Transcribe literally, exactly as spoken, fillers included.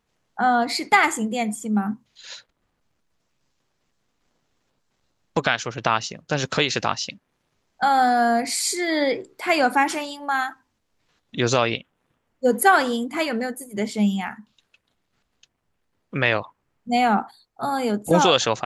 呃，是大型电器吗？不敢说是大型，但是可以是大型，呃，是它有发声音吗？有噪音。有噪音，它有没有自己的声音啊？没有。没有。嗯、有噪。工作的时候发